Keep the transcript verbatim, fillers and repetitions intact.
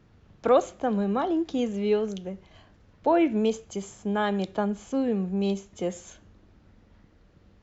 Просто мы маленькие звезды. Пой вместе с нами, танцуем вместе с...